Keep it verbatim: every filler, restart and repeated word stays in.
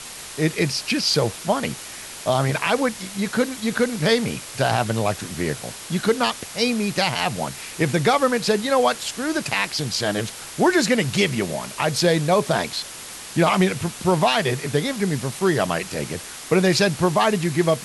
It, it's just so funny. I mean, I would, you couldn't, you couldn't pay me to have an electric vehicle. You could not pay me to have one. If the government said, you know what, screw the tax incentives, we're just going to give you one, I'd say, no, thanks. You know, I mean, pr- provided, if they gave it to me for free, I might take it. But if they said, provided you give up